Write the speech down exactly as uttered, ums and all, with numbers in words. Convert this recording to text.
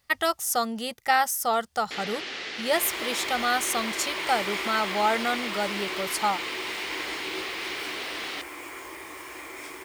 कर्नाटक सङ्गीतका सर्तहरू यस पृष्ठमा संक्षिप्त रूपमा वर्णन गरिएको छ।